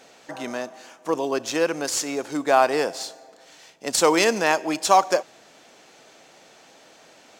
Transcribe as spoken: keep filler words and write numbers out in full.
argument for the legitimacy of who God is. And so in that, we talked that